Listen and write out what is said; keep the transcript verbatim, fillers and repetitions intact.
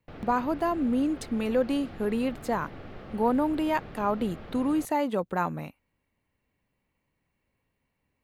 ᱣᱟᱦᱫᱟᱢ mint melody ᱦᱟᱲᱭᱟᱹᱨ ᱪᱟ ᱜᱚᱱᱚᱝ ᱨᱮᱭᱟᱜ ᱠᱟᱹᱣᱰᱤ ᱛᱩᱨᱩᱭ ᱥᱟᱭ ᱡᱚᱯᱚᱲᱟᱣ ᱢᱮ ᱾